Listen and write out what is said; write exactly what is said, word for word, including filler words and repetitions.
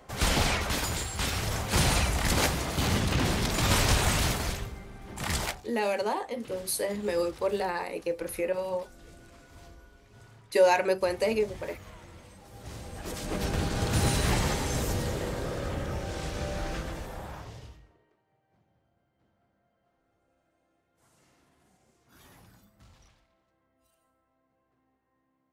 La verdad, entonces me voy por la de que prefiero yo darme cuenta de que me parezco.